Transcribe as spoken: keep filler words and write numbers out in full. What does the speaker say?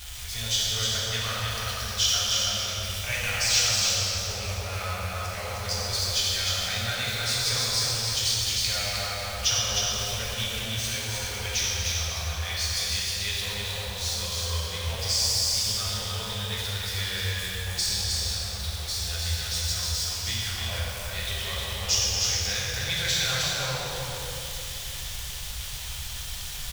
Finančný zdroj tak nemáme ten štandardy pre nás štandardný pohľad na zdravotné zabezpečenia aj na nich na sociálne siete, či sa týka občanov, ktoré my my v Európe väčšinou vyčávame. Je to výplaty idú na odvodnené niektoré tie poistenia, poistenia niektoré sociálne služby, ale je to tu a to možno môže iné. Tak my to ešte načítalo